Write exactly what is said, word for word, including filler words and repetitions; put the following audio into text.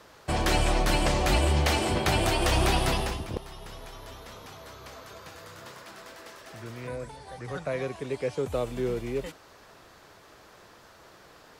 दुनिया देखो टाइगर के लिए कैसे उतावली हो रही है।